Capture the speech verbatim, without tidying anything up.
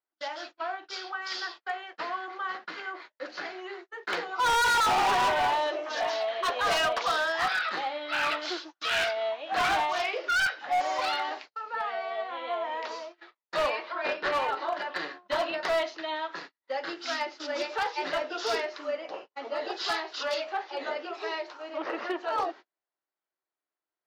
That is working when I say it on my field. The changes the field. Oh! I said what? Dougie Fresh now. Dougie Fresh with it. And Dougie Fresh with it. And Dougie Fresh with it. And Dougie Fresh with it.